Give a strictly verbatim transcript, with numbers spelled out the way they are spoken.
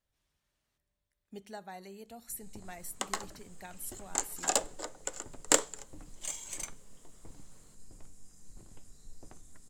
Mittlerweile jedoch sind die meisten Gerichte in ganz Kroatien.